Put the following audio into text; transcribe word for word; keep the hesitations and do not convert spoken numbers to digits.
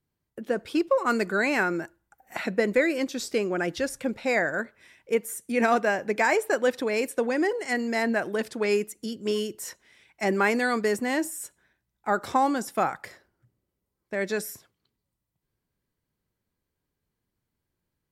the people on the gram have been very interesting when I just compare. It's, you know, the, the guys that lift weights, the women and men that lift weights, eat meat, and mind their own business are calm as fuck. They're just...